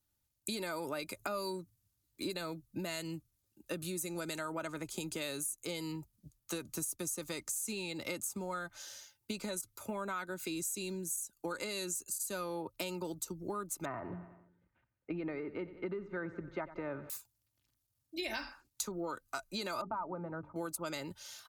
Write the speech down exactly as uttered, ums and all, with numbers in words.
you know, like, oh, you know, men abusing women or whatever the kink is in the, the specific scene. It's more because pornography seems or is so angled towards men. You know, it, it is very subjective. Yeah. Toward, uh, you know, about women or towards women.